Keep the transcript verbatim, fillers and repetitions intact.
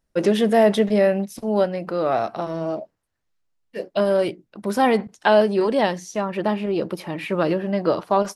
我就是在这边做那个呃呃，不算是呃，有点像是，但是也不全是吧，就是那个 foster